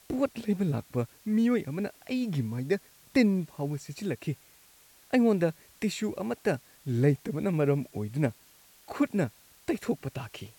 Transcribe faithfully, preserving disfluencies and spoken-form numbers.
ꯄꯣꯠ ꯂꯩꯕ ꯂꯥꯛꯄ ꯃꯤꯑꯣꯏ ꯑꯃꯅ ꯑꯩꯒꯤ ꯃꯥꯏꯗ ꯇꯤꯟ ꯐꯥꯎꯕ ꯁꯤꯠꯆꯤꯜꯂꯛꯈꯤ꯫ ꯑꯩꯉꯣꯟꯗ ꯇꯤꯁꯨ ꯑꯃꯠꯇ ꯂꯩꯇꯕꯅ ꯃꯔꯝ ꯑꯣꯏꯗꯨꯅ ꯈꯨꯠꯅ ꯇꯩꯊꯣꯛꯄ ꯇꯥꯈꯤ꯫